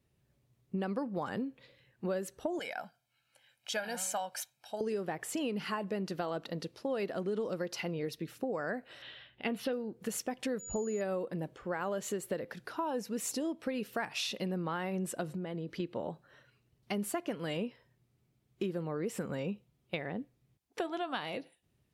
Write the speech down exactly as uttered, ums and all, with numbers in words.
Number one was polio. Jonas oh. Salk's polio vaccine had been developed and deployed a little over ten years before. And so the specter of polio and the paralysis that it could cause was still pretty fresh in the minds of many people. And secondly, even more recently, Erin, thalidomide.